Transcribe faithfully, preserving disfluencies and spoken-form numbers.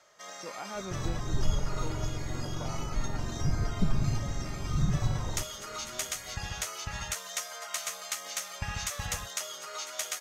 So I haven't been to the West Coast in a while.